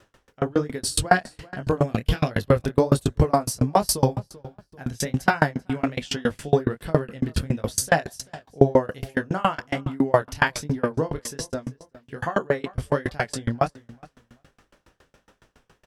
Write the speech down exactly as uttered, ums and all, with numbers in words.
a really good sweat and burn a lot of calories. But if the goal is to put on some muscle at the same time, you want to make sure you're fully recovered in between those sets. Or if you're not and you are taxing your aerobic system, your heart rate before you're taxing your muscle,